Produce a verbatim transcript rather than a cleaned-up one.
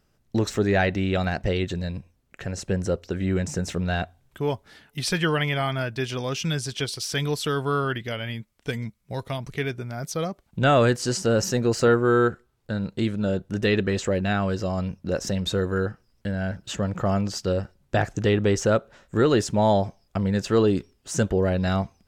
looks for the I D on that page and then kind of spins up the Vue instance from that. Cool. You said you're running it on a DigitalOcean. Is it just a single server, or do you got anything more complicated than that set up? No, it's just a single server, and even the, the database right now is on that same server. And I just run crons to back the database up. Really small. I mean, it's really simple right now.